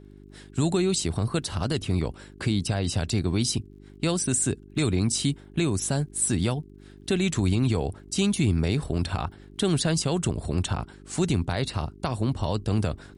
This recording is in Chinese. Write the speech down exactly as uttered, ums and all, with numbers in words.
如果有喜欢喝茶的听友，可以加一下这个微信一四四六零七六三四一，这里主营有金骏梅红茶、正山小种红茶、福鼎白茶、大红袍等等